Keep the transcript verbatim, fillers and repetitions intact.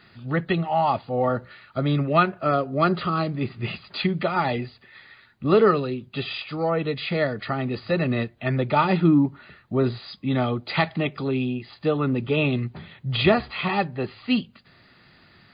ripping off. Or, I mean, one uh, one time these, these two guys literally destroyed a chair trying to sit in it, and the guy who was, you know, technically still in the game just had the seat.